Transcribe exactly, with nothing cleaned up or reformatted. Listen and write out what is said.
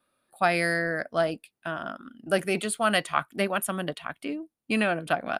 require like, um, like they just want to talk. They want someone to talk to. You know what I'm talking about?